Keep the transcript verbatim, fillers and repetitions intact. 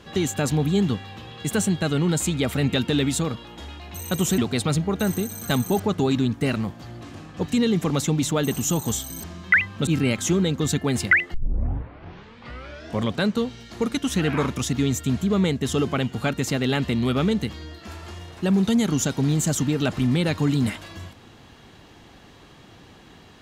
Te estás moviendo. Estás sentado en una silla frente al televisor. A tu cerebro, lo que es más importante, tampoco a tu oído interno. Obtiene la información visual de tus ojos y reacciona en consecuencia. Por lo tanto, ¿por qué tu cerebro retrocedió instintivamente solo para empujarte hacia adelante nuevamente? La montaña rusa comienza a subir la primera colina.